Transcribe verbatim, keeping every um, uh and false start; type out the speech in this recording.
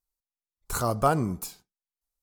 Trabant